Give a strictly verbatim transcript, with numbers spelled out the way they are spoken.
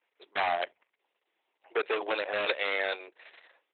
back, but they went ahead and